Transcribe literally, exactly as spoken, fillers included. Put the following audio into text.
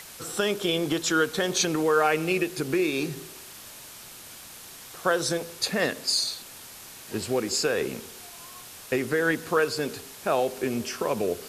thinking, get your attention to where I need it to be. Present tense is what he's saying. A very present help in trouble.